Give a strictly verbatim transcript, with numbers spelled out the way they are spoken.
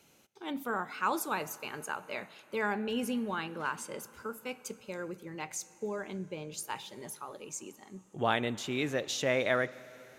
And for our Housewives fans out there, there are amazing wine glasses, perfect to pair with your next pour and binge session this holiday season. Wine and Cheese at Shea Eric